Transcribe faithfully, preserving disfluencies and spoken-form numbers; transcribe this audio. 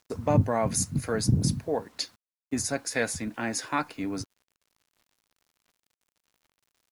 Bobrov's first sport; his success in ice hockey was